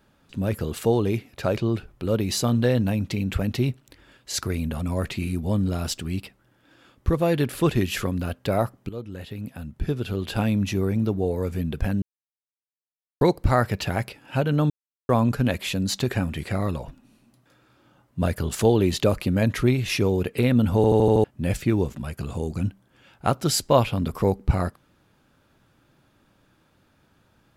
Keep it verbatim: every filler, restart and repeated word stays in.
Michael Foley, titled Bloody Sunday nineteen twenty, screened on R T E one last week, provided footage from that dark, bloodletting and pivotal time during the War of Independence. Croke Park attack had a number of strong connections to County Carlow. Michael Foley's documentary showed Eamon Hogan, nephew of Michael Hogan, at the spot on the Croke Park